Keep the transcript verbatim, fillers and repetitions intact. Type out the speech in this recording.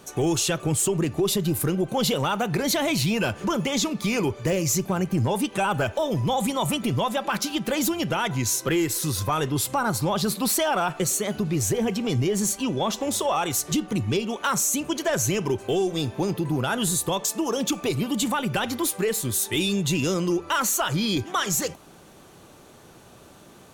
Coxa com sobrecoxa de frango congelada Granja Regina. Bandeja um quilo, dez reais e quarenta e nove centavos cada, ou nove reais e noventa e nove centavos a partir de três unidades. Preços válidos para as lojas do Ceará, exceto Bezerra de Menezes e Washington Soares, de primeiro a cinco de dezembro, ou enquanto durarem os estoques durante o período de validade dos preços. Fim de ano, açaí, mais